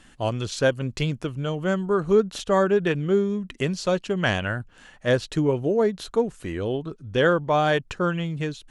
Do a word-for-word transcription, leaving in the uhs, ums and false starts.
On the seventeenth of November, Hood started and moved in such a manner as to avoid Schofield, thereby turning his